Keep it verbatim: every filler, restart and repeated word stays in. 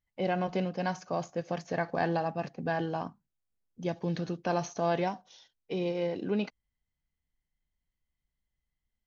erano tenute nascoste, forse era quella la parte bella di appunto tutta la storia. E l'unica